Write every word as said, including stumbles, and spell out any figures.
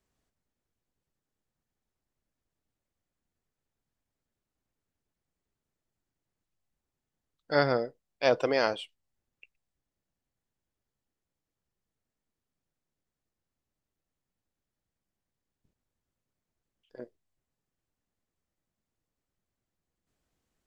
Aham. É, eu também acho.